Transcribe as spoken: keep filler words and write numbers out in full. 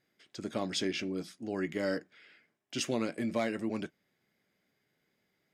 to the conversation with Laurie Garrett. Just want to invite everyone to